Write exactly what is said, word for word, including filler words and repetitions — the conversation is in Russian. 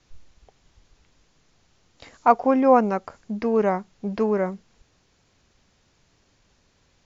акуленок дура дура